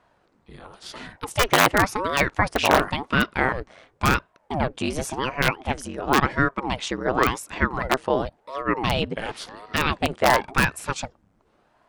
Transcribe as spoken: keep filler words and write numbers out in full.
Yes. Let's take that verse in here. First of all, I think that, um, that, you know, Jesus in your heart gives you a lot of hope and makes you realize how wonderful you were made. And I think that that's such a